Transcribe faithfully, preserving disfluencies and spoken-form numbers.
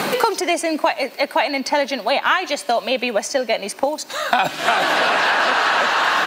You come to this in quite a, quite an intelligent way. I just thought maybe we're still getting his post.